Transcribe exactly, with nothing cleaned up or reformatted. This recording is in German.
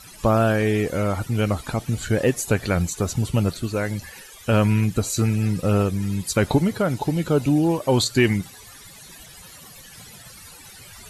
bei, äh, hatten wir noch Karten für Elsterglanz. Das muss man dazu sagen. Ähm, das sind ähm, zwei Komiker, ein Komiker-Duo aus dem